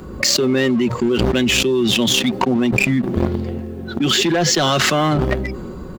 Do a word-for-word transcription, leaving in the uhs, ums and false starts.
semaine, découvrir plein de choses, j'en suis convaincu. Ursula Séraphin,